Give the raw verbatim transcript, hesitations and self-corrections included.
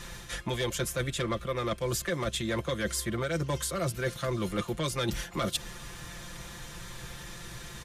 Mówią przedstawiciel Macrona na Polskę Maciej Jankowiak z firmy Redbox oraz dyrektor handlu w Lechu Poznań Marcin